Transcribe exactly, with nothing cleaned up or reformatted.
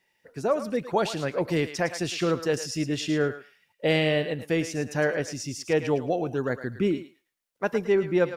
Because that was a big question. Like, okay, if Texas showed up to S E C this year and, and faced an entire S E C schedule, what would their record be? I think they would be a